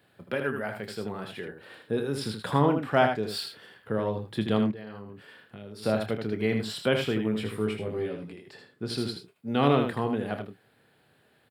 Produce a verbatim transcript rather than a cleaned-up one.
better graphics than last year. This is common practice, Carl, to dumb down uh, this aspect of the game, especially when it's your first one right out of the gate. This is not uncommon. It happens